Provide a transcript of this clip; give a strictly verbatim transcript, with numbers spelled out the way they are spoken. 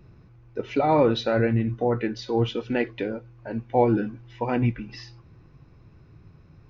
The flowers are an important source of nectar and pollen for honeybees.